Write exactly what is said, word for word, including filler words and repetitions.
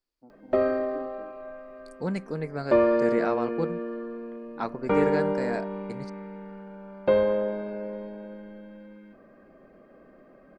Unik unik banget. Dari awal pun aku pikir kan kayak ini